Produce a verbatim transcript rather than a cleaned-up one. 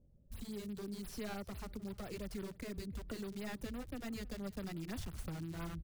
في إندونيسيا طاحتهم طائرة ركاب تقل مئة وثمانية وثمانين شخصا.